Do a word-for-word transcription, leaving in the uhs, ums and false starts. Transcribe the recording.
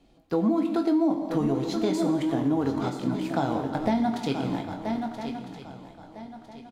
と思う人でも登用して、その人に能力発揮の機会を与えなくちゃいけない。与えなくちゃいけない。